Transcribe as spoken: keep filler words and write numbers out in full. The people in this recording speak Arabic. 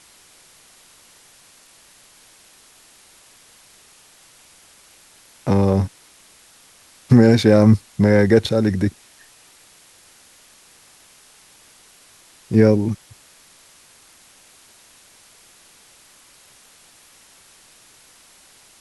اه، ماشي يا عم، ما جاتش عليك دي. يلا.